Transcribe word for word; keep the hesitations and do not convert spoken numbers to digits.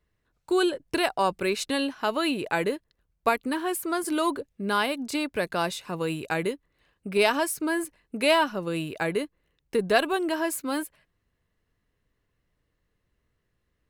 کُل ترٛےٚ آپریشنل ہوٲیی اڈٕ پٹنہ ہَس منٛز لوک نائک جے پرکاش ہوٲیی اڈٕ، گیا ہَس منٛز گیا ہوٲیی اڈٕ تہٕ دربھنگہ ہَس منٛز